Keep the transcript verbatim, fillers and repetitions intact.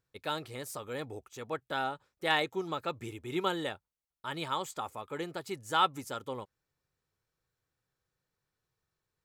एकांक हें सगळें भोगचें पडटा तें आयकून म्हाका भिरभिरी मारल्या आनी हांव स्टाफाकडेन ताची जाप विचारतलों.